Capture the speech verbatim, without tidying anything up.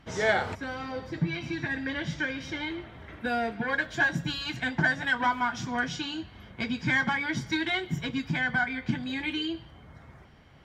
Yeah. So to P S U's administration, the Board of Trustees, and President Ramont Shorshi, if you care about your students, if you care about your community,